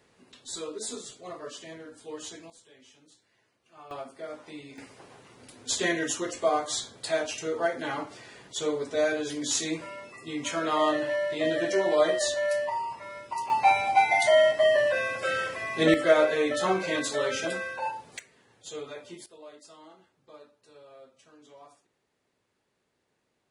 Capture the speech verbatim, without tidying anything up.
So this is one of our standard floor signal stations. Uh, I've got the standard switch box attached to it right now. So with that, as you can see, you can turn on the individual lights. Then you've got a tone cancellation. So that keeps the lights on, but uh, turns off